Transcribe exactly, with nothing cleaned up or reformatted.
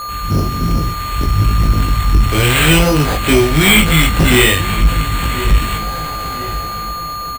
Пожалуйста, выйдите.